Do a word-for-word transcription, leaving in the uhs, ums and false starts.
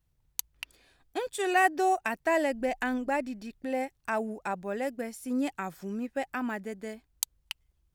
Ŋutsu la do atalegbe aŋgbaɖiɖi kple awu abɔlegbe si nye avumi ƒe amadede.